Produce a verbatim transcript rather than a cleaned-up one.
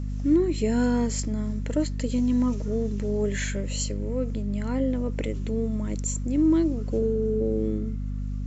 Ну ясно, просто я не могу больше всего гениального придумать, не могу.